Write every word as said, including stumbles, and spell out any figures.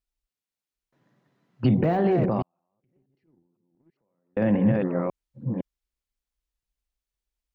The ballet bar learning